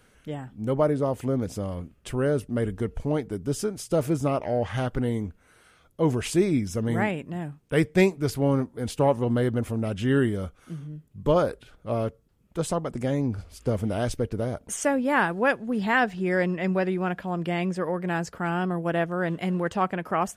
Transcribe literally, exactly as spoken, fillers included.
Yeah. Nobody's off limits. Uh, Therese made a good point that this stuff is not all happening overseas. I mean, right, no. They think this one in Starkville may have been from Nigeria, mm-hmm. but uh, let's talk about the gang stuff and the aspect of that. So, yeah, what we have here, and, and whether you want to call them gangs or organized crime or whatever, and, and we're talking across